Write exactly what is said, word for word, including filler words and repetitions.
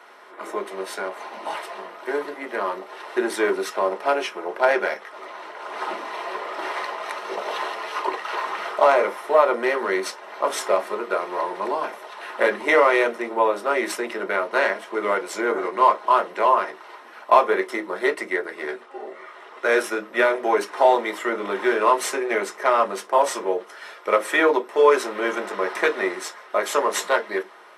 I thought to myself, what on earth have you done to deserve this kind of punishment or payback? I had a flood of memories of stuff that I'd done wrong in my life. And here I am thinking, well, there's no use thinking about that, whether I deserve it or not. I'm dying. I better keep my head together here. As the young boy's pulling me through the lagoon, I'm sitting there as calm as possible, but I feel the poison move into my kidneys, like someone stuck their